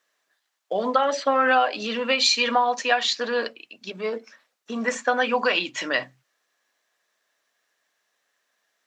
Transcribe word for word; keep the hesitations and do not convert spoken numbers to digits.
Ondan sonra yirmi beş yirmi altı yaşları gibi Hindistan'a yoga eğitimi